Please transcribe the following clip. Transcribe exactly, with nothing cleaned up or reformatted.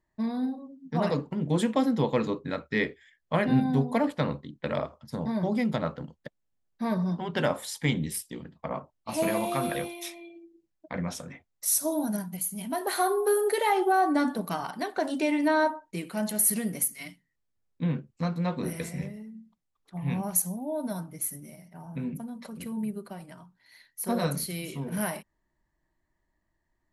うーん、で、なんか、はい。うん、ごじゅっパーセントわかるぞってなって、あれ、うーんどっからん、来たのって言ったら、その方うん、言かなって思って。うん、うん。と思ったら、スペインですって言われたから、あ、へそれはわかんないよってえ、ありましたね。そうなんですね。まあ、まあ半分ぐらいはなんとか、なんか似てるなっていう感じはするんですね。うん、なんとなへくですね。え。ああ、うん、そうなんですね。ああ、なかうん。なか興味深いな。そう、ただ、私、そう。はい。